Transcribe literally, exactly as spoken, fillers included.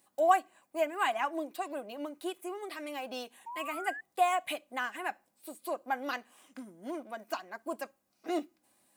โอ๊ยเวียนไม่ไหวแล้วมึงช่วยกูอยู่นี้มึงคิดซิว่ามึงทำยังไงดีในการที่จะแก้เผ็ดนางให้แบบสุดๆมันๆวันจันทร์นะกูจะ